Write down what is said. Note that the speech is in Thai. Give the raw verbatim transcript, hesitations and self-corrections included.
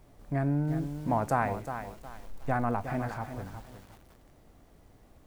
งั้นหมอจ่ายยานอนหลับให้นะครับ